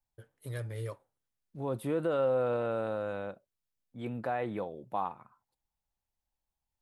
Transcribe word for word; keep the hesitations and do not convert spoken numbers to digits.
应该没有。我觉得应该有吧。